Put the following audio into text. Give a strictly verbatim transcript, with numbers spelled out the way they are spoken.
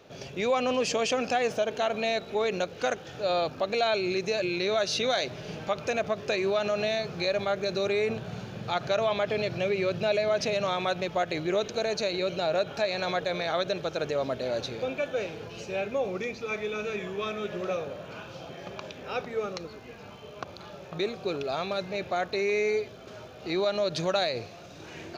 યુવાનોનું શોષણ થાય, સરકારને કોઈ નક્કર પગલાં લીધે લેવા સિવાય ફક્ત ને ફક્ત યુવાનોને ગેરમાર્ગે દોરીને આ કરવા માટેની એક નવી યોજના લેવા છે, એનો આમ આદમી પાર્ટી વિરોધ કરે છે। યોજના રદ થાય એના માટે અમે આવેદનપત્ર દેવા માટે આવ્યા છીએ। પંકજભાઈ, શહેરમાં હોર્ડિંગ્સ લાગેલા છે, યુવાનો જોડાવો, આપ યુવાનોને શું કહેશો? બિલકુલ, આમ આદમી પાર્ટી યુવાનો જોડાય